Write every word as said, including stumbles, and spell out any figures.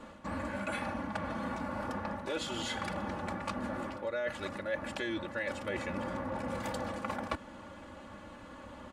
This is what actually connects to the transmission.